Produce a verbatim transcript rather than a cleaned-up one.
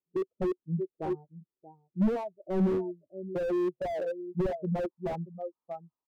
this person decides you have any any ways that you have the most fun, the most fun.